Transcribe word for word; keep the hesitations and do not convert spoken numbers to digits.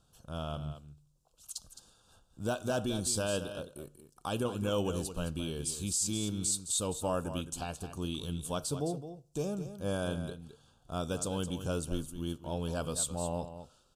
Um, that that being said, uh, I don't know what his plan B is. He seems so far to be tactically inflexible, Dan, and uh, that's only because we've we only have a small